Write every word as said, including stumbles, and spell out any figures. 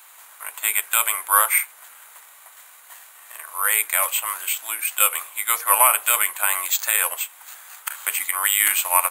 I'm going to take a dubbing brush and rake out some of this loose dubbing. You go through a lot of dubbing tying these tails, but you can reuse a lot of